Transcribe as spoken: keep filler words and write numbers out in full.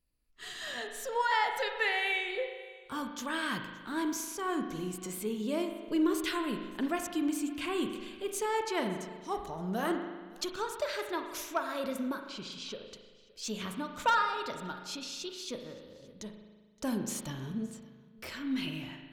Swear to me! Oh, Drag, I'm so pleased to see you. We must hurry and rescue Missus Cake. It's urgent. Hop on then. Jocasta has not cried as much as she should. She has not cried as much as she should. Don't stand. Come here.